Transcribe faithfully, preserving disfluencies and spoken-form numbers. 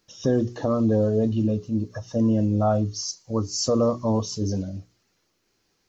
A third calendar regulating Athenian lives was solar or seasonal.